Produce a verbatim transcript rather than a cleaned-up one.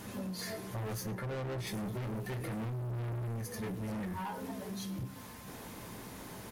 Abo basirikare bari bashinzwe umutekano w'Abaminisitiri b'Intebe